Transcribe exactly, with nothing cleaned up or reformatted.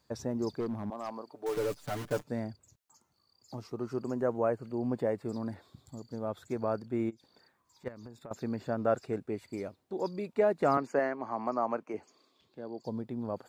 ऐसे हैं जो कि मोहम्मद आमिर को बहुत ज़्यादा पसंद करते हैं। और शुरू शुरू में जब वो आए तो धूम मचाई थी उन्होंने, और अपनी वापसी के बाद भी चैम्पियंस ट्रॉफी में शानदार खेल पेश किया। तो अभी क्या चांस है मोहम्मद आमिर के, क्या वो कमेटी में वापस